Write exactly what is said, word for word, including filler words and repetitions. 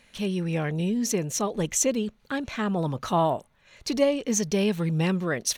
K U E R News in Salt Lake City, I'm Pamela McCall. Today is a day of remembrance